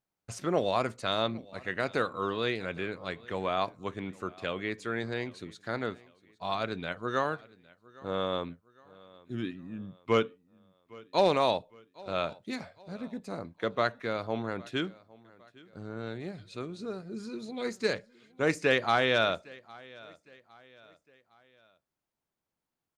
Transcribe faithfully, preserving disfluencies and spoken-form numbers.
I spent a lot of time like, I got there early, and I didn't, like, go out looking for tailgates or anything, so it was kind of odd in that regard. Um, but all in all, uh, yeah, I had a good time. Got back, uh, home around two. Uh, yeah, so it was a it was it was a nice day. Nice day. I, uh